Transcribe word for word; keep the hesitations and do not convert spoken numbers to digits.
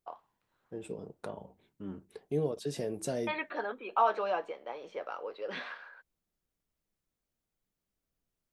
分数很高。嗯，因为我之前在但是可能比澳洲要简单一些吧，我觉得。